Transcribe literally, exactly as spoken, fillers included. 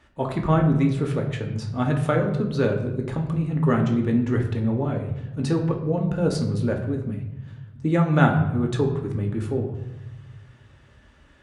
Occupied with these reflections, I had failed to observe that the company had gradually been drifting away, until but one person was left with me, the young man who had talked with me before.